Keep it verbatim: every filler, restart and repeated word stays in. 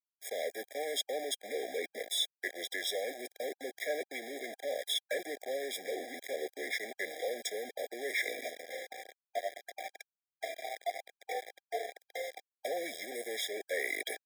five requires almost no maintenance. It was designed without mechanically moving parts and requires no recalibration in long-term operation. Our Universal Aid.